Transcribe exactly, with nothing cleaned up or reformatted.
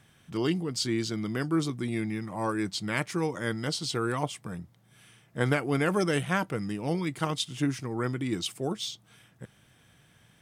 delinquencies in the members of the union are its natural and necessary offspring, and that whenever they happen, the only constitutional remedy is force,